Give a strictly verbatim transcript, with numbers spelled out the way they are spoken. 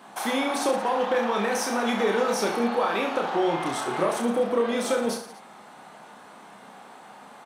Fim, o São Paulo permanece na liderança com quarenta pontos. O próximo compromisso é no